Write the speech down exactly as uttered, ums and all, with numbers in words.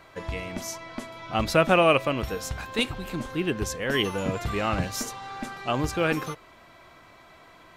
games. Um, so I've had a lot of fun with this. I think we completed this area though, to be honest. Um, let's go ahead and